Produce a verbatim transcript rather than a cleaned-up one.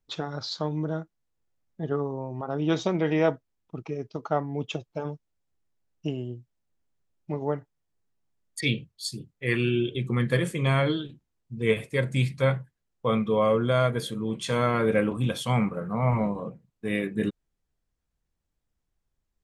mucha sombra, pero maravilloso en realidad porque toca muchos temas y muy bueno. Sí, sí. El, el comentario final de este artista cuando habla de su lucha de la luz y la sombra, ¿no? De, de